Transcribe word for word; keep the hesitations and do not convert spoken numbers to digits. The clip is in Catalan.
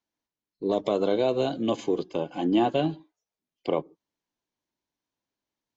La pedregada no furta anyada, prop.